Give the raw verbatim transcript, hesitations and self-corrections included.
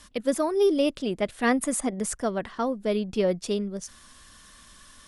It was only lately that Francis had discovered how very dear Jane was.